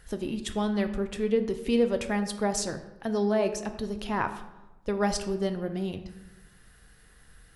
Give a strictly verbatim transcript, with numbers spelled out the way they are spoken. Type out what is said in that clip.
Of each one there protruded the feet of a transgressor, and the legs up to the calf. The rest within remained.